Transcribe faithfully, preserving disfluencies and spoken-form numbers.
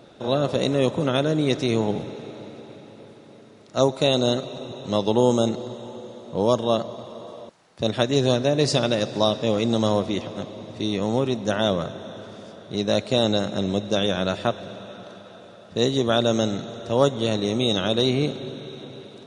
فإنه يكون على نيته هو، أو كان مظلوما وورى، فالحديث هذا ليس على إطلاقه، وإنما هو في في أمور الدعاوى. إذا كان المدعي على حق فيجب على من توجه اليمين عليه